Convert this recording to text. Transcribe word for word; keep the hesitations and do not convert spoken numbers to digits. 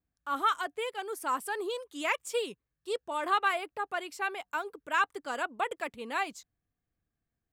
अहाँ एतेक अनुशासनहीन किएक छी? की पढ़ब आ एकटा परीक्षामे अंक प्राप्त करब बड्ड कठिन अछि?